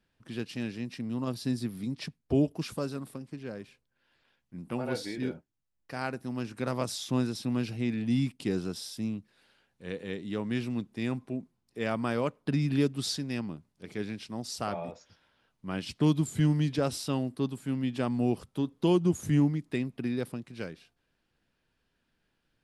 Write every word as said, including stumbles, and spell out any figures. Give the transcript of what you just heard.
que já tinha gente em mil novecentos e vinte e poucos fazendo funk jazz. Então Maravilha. Você, cara, tem umas gravações, assim, umas relíquias, assim, é, é, e ao mesmo tempo é a maior trilha do cinema, é que a gente não sabe. Nossa. Mas todo filme de ação, todo filme de amor, to, todo filme tem trilha funk jazz.